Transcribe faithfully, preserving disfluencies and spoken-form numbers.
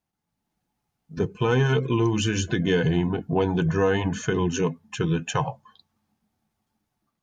The player loses the game when the drain fills up to the top.